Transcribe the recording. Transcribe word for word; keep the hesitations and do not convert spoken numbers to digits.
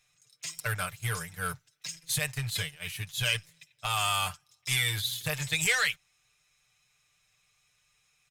or not hearing, her sentencing, I should say, uh, is sentencing hearing